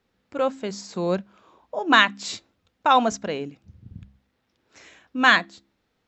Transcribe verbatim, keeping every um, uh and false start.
professor, o Mate. Palmas para ele. Mate,